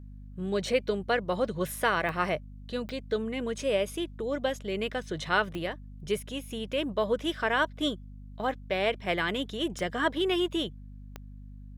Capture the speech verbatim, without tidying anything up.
मुझे तुम पर बहुत गुस्सा आ रहा है क्योंकि तुमने मुझे ऐसी टूर बस लेने का सुझाव दिया जिसकी सीटें बहुत ही खराब थीं और पैर फैलाने की जगह भी नहीं थी।